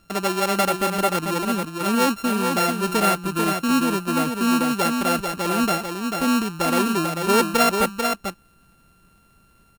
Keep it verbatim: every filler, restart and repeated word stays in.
ಎರಡರ ಫೆಬ್ರವರಿಯಲ್ಲಿ ಅಯೋಧ್ಯೆಯಿಂದ ಗುಜರಾತಿಗೆ ಹಿಂದಿರುಗುವ ಹಿಂದೂ ಯಾತ್ರಾರ್ಥಿಗಳಿಂದ ತುಂಬಿದ್ದ ರೈಲು ಗೋಧ್ರಾ